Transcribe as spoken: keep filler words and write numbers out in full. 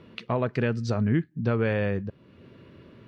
alle credits aan u, dat wij